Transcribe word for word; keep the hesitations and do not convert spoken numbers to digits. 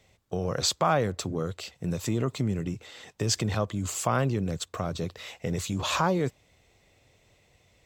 or aspire to work in the theater community, this can help you find your next project. And if you hire